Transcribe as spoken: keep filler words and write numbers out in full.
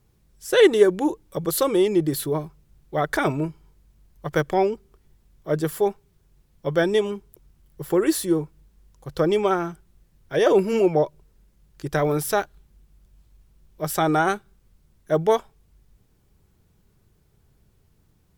Sei na ebu ɔbosome nnidisoɔ. Wɔaka mu. Ɔpɛpɔn, ɔgyefo, ɔbɛnem, oforisuo, kɔtɔnima, ayɛwohummɔbɔ, kita wo nsa, ɔsanaa, ɛbɔ,